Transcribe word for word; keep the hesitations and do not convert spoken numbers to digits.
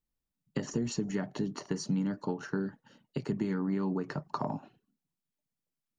If they're subjected to this meaner culture, it could be a real wake-up call.